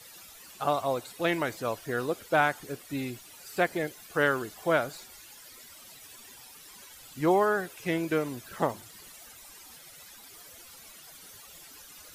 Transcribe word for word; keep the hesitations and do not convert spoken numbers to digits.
I'll, I'll explain myself here. Look back at the second prayer request. Your kingdom come.